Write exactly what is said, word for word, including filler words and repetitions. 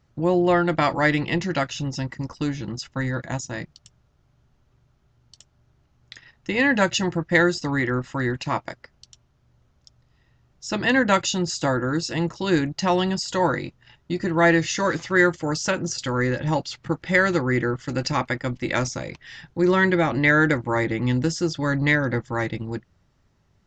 we'll learn about writing introductions and conclusions for your essay. The introduction prepares the reader for your topic. Some introduction starters include telling a story. You could write a short three or four sentence story that helps prepare the reader for the topic of the essay. We learned about narrative writing, and this is where narrative writing would